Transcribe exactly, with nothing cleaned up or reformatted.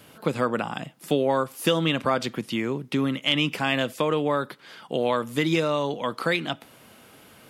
with Herb and I for filming a project with you, doing any kind of photo work or video or creating a